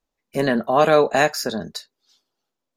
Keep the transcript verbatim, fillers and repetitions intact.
In an auto accident.